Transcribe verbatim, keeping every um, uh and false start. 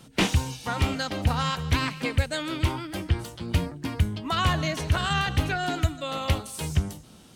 From the park I hear rhythm.